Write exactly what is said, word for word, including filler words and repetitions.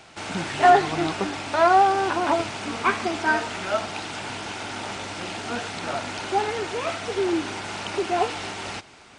What are we today?